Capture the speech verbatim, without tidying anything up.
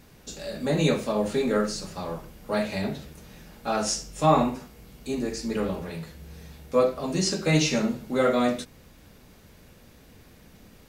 many of our fingers of our right hand as thumb, index, middle and ring. But on this occasion we are going to